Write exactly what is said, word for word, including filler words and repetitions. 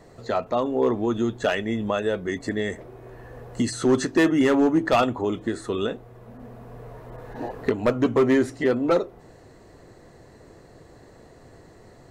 चाहता हूं और वो जो चाइनीज माजा बेचने की सोचते भी हैं वो भी कान खोल के सुन लें कि मध्य प्रदेश के अंदर